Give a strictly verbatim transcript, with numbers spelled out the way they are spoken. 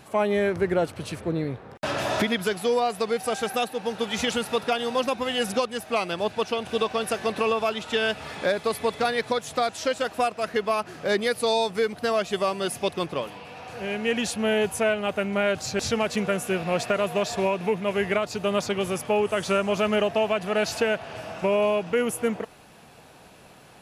Fajnie wygrać przeciwko nimi. Filip Zegzuła, zdobywca szesnastu punktów w dzisiejszym spotkaniu. Można powiedzieć zgodnie z planem. Od początku do końca kontrolowaliście to spotkanie, choć ta trzecia kwarta chyba nieco wymknęła się wam spod kontroli. Mieliśmy cel na ten mecz, trzymać intensywność. Teraz doszło dwóch nowych graczy do naszego zespołu, także możemy rotować wreszcie, bo był z tym problem.